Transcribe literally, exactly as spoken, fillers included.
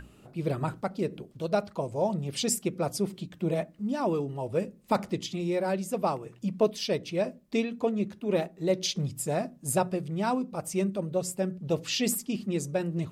i w ramach pakietu. Dodatkowo nie wszystkie placówki, które miały umowy, faktycznie je realizowały. I po trzecie, tylko niektóre lecznice zapewniały pacjentom dostęp do wszystkich niezbędnych